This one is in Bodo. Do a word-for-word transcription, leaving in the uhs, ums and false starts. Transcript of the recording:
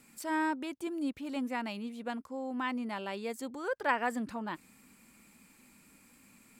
क'चआ बे टीमनि फेलें जानायनि बिबानखौ मानिना लायैआ जोबोद रागा जोंथावना!